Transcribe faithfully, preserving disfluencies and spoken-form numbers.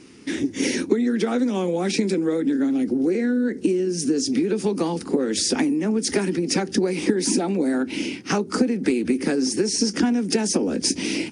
When you're driving along Washington Road and you're going like, where is this beautiful golf course? I know it's got to be tucked away here somewhere. How could it be? Because this is kind of desolate.